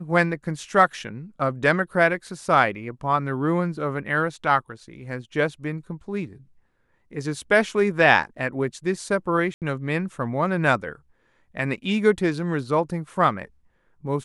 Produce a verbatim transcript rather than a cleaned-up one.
When the construction of democratic society upon the ruins of an aristocracy has just been completed, is especially that at which this separation of men from one another, and the egotism resulting from it, most